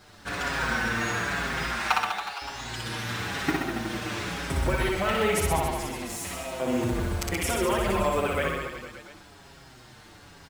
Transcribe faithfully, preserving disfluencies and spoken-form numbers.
When we plan these parties, um, it's unlike a lot of the